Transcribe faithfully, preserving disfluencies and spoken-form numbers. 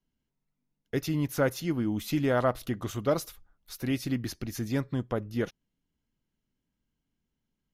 Эти инициативы и усилия арабских государств встретили беспрецедентную поддержку.